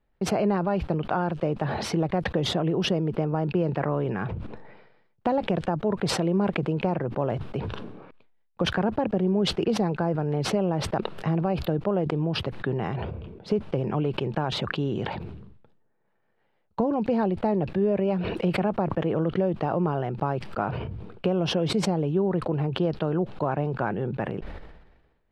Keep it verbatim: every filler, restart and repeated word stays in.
Isä enää vaihtanut aarteita, sillä kätköissä oli useimmiten vain pientä roinaa. Tällä kertaa purkissa oli Marketin kärrypoletti. Koska Raparperi muisti isän kaivanneen sellaista, hän vaihtoi poletin mustekynään. Sitten olikin taas jo kiire. Koulun piha oli täynnä pyöriä, eikä Raparperi ollut löytää omalleen paikkaa. Kello soi sisälle juuri, kun hän kietoi lukkoa renkaan ympärille.